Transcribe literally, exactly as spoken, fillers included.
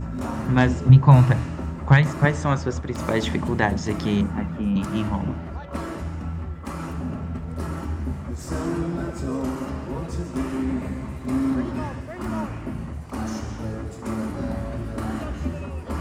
Mas me conta, quais, quais são as suas principais dificuldades aqui, aqui em Roma?